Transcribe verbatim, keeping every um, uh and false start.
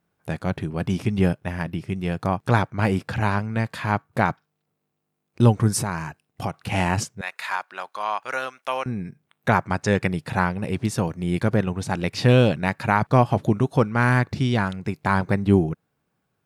แต่ก็ถือว่าดีขึ้นเยอะนะฮะดีขึ้นเยอะก็กลับมาอีกครั้งนะครับกับลงทุนศาสตร์พอดแคสต์นะครับแล้วก็เริ่มต้นกลับมาเจอกันอีกครั้งในเอพิโซดนี้ก็เป็นลงทุนศาสตร์เลคเชอร์นะครับก็ขอบคุณทุกคนมากที่ยังติดตามกันอยู่